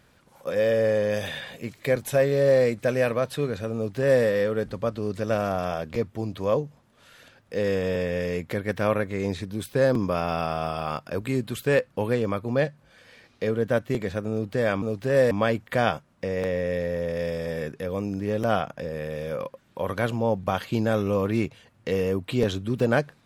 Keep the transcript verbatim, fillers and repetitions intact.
E, ikertzaile italiar batzuk esaten dute eure topatu dutela G puntu hau. E, ikerketa horrek egin zituzten, ba, euki dituzte hogei emakume, euretatik esaten dute, dute maika e, egon direla e, orgasmo vaginal hori e, euki ez dutenak,